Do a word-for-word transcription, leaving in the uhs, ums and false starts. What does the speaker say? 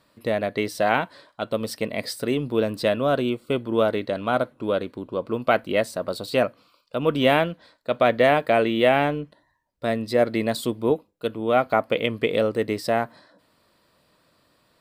Dana desa atau miskin ekstrim bulan Januari, Februari, dan Maret dua ribu dua puluh empat ya sahabat sosial. Kemudian kepada kalian Banjar Dinas Subuk, kedua K P M B L T Desa